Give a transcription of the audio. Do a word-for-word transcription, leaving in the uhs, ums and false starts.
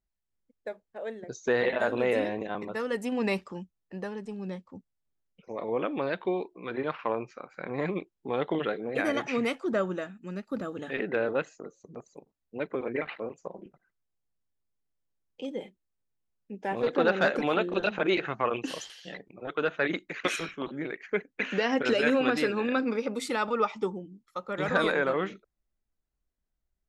طب هقول لك بس هي الدولة أغنية دي يعني عامة. الدولة دي موناكو. الدولة دي موناكو. هو أولا موناكو مدينة في فرنسا، ثانيا موناكو مش أغنية ايه ده؟ لا، عادي. موناكو دولة، موناكو دولة. إيه ده؟ بس بس بس موناكو مدينة في فرنسا والله. ايه ده؟ انت على فكرة موناكو ده ف... معلوماتك موناكو ده ال... فريق في فرنسا أصلا، يعني موناكو ده فريق في مدينة ده بس هي في هتلاقيهم عشان مدينة هم يعني. ما بيحبوش يلعبوا لوحدهم فقرروا لا لا يلا مش. ينضموا.